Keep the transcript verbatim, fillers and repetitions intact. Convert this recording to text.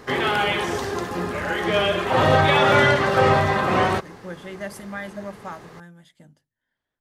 Very nice. Very good. All together. Depois aí deve ser mais abafado, não é? Mais quente.